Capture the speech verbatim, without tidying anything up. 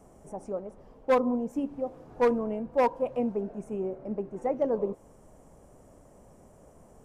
por municipio con un enfoque en veintiséis, en veintiséis de los veinte